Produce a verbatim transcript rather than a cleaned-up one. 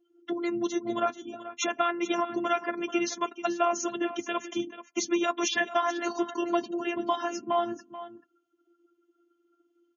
तूने मुझे गुमराह किया, शैतान ने यहाँ गुमराह करने की निस्बत अल्लाह अज़्ज़ व जल की तरफ की। इसमें या तो शैतान ने खुद को मजबूर महज मान